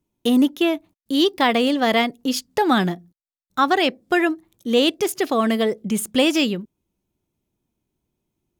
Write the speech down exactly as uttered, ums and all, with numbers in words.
എനിക്ക് ഈ കടയിൽ വരാൻ ഇഷ്ടമാണ്. അവർ എപ്പഴും ലേറ്റസ്റ്റ് ഫോണുകൾ ഡിസ്പ്ലേ ചെയ്യും.